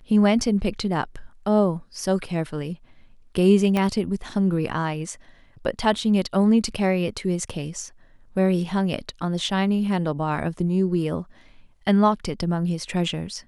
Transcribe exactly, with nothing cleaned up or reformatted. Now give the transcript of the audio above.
He went and picked it up, oh, so carefully, gazing at it with hungry eyes, but touching it only to carry it to his case, where he hung it on the shiny handlebar of the new wheel, and locked it among his treasures.